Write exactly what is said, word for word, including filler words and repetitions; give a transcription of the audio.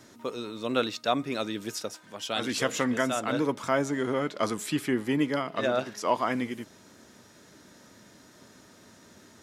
sonderlich Dumping, also ihr wisst das wahrscheinlich. Also ich habe schon besser, ganz ne? andere Preise gehört, also viel, viel weniger. Also ja. Da gibt es auch einige, die